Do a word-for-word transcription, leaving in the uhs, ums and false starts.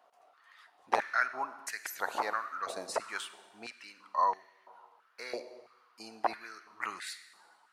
Del álbum se extrajeron los sencillos "Meeting" o "A Individual Blues".